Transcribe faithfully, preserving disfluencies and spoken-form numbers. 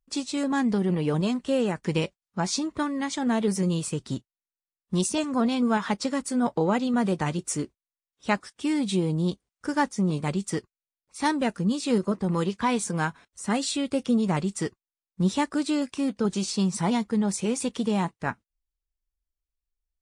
はちじゅうまんドルのよねん契約でワシントンナショナルズに移籍。にせんごねんははちがつの終わりまで打率ひゃくきゅうじゅうに、くがつに打率さんびゃくにじゅうごと盛り返すが最終的に打率にひゃくじゅうきゅうと自身最悪の成績であった。